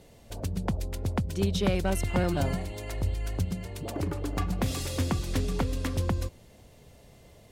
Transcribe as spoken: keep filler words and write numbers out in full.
D J Buzz promo.